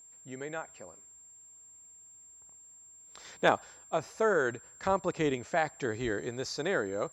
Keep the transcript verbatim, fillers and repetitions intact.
you may not kill him. Now, a third complicating factor here in this scenario